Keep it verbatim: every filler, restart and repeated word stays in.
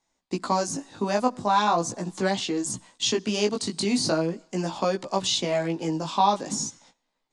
because whoever plows and threshes should be able to do so in the hope of sharing in the harvest.